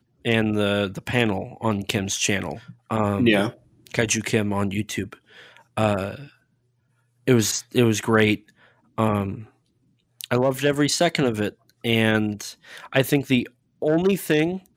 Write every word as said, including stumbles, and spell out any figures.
and the the panel on Kim's channel. Um, yeah, Kaiju Kim on YouTube. Uh, it was it was great. Um, I loved every second of it, and I think the only thing